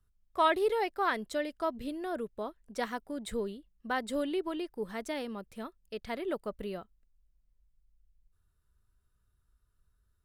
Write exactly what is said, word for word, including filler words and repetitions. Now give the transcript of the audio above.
କଢ଼ିର ଏକ ଆଞ୍ଚଳିକ ଭିନ୍ନ ରୂପ ଯାହାକୁ ଝୋଇ ବା ଝୋଲି ବୋଲି କୁହାଯାଏ ମଧ୍ୟ ଏଠାରେ ଲୋକପ୍ରିୟ ।